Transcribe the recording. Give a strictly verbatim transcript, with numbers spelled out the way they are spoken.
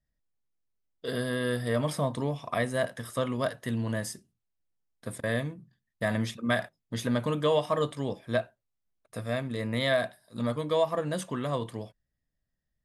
آه، هي مرسى مطروح عايزة تختار الوقت المناسب. انت فاهم؟ يعني مش لما مش لما يكون الجو حر تروح، لا. انت فاهم؟ لان هي لما يكون الجو حر الناس كلها بتروح.